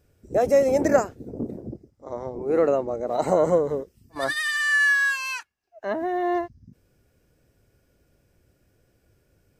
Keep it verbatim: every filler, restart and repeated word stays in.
ஏன் எந்திரா உயிரோட தான் பார்க்குறான். ஆமாம்